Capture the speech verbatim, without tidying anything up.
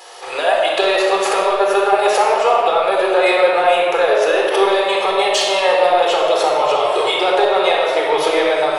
No i to jest podstawowe zadanie samorządu, a my wydajemy na imprezy, które niekoniecznie należą do samorządu. I dlatego nieraz nie głosujemy na